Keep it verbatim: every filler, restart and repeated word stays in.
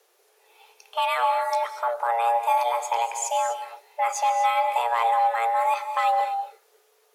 Era uno de los componentes de la Selección Nacional de Balonmano de España.